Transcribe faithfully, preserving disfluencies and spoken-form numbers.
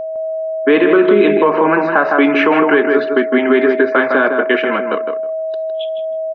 Variability in performance has been shown to exist between various designs and application methods.